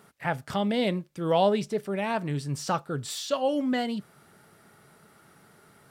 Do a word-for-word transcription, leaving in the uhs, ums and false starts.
have come in through all these different avenues and suckered so many